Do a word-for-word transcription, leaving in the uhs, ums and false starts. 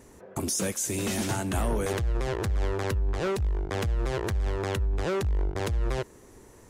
I'm sexy and I know it.